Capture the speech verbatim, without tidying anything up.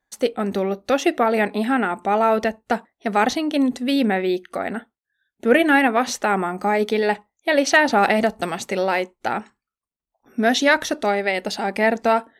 On tullut tosi paljon ihanaa palautetta ja varsinkin nyt viime viikkoina. Pyrin aina vastaamaan kaikille ja lisää saa ehdottomasti laittaa. Myös jaksotoiveita saa kertoa